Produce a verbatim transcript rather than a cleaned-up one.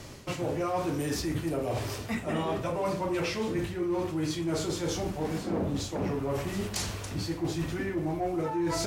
Je vous regarde, mais c'est écrit là-bas. Alors, d'abord, une première chose, l'Equinote, oui, c'est une association de professeurs d'histoire-géographie qui s'est constituée au moment où la D S